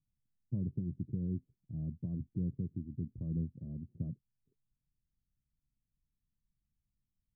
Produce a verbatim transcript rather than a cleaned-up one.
part of Fantasy Cares. Uh, Bob Gilchrist is a big part of uh, the Scott